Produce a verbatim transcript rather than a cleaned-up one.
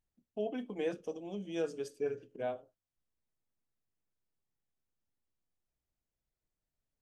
Público mesmo, todo mundo via as besteiras que criava.